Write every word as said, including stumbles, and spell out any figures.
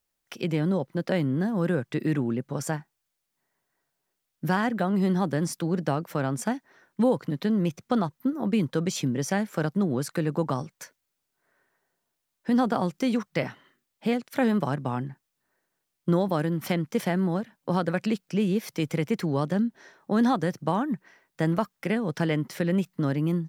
idet hun åpnet øynene og rørte urolig på seg. Hver gang hun hadde en stor dag foran seg, våknet hun midt på natten og begynte å bekymre seg for at noe skulle gå galt. Hun hadde alltid gjort det, helt fra hun var barn. Nå var hun femtifem år og hadde vært lykkelig gift i trettito av dem, og hun hadde et barn, den vakre og talentfulle nittenåringen